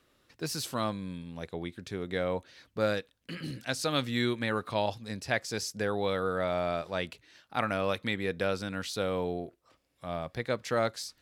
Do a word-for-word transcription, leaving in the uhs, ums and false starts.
This is from like a week or two ago, but as some of you may recall, in Texas, there were uh, like, I don't know, like maybe a dozen or so uh, pickup trucks